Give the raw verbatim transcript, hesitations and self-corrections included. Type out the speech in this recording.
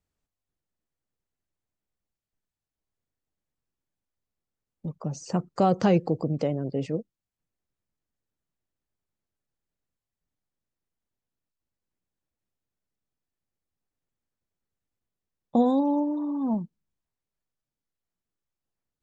なんかサッカー大国みたいなんでしょ？ああー、